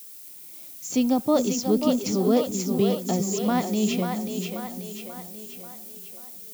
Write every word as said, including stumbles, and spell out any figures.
Singapore is working towards being a smart nation.